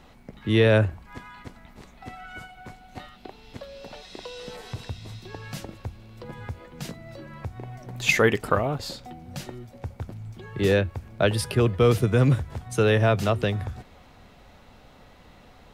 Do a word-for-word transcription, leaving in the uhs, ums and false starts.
Yeah. Straight across? Yeah, I just killed both of them, so they have nothing.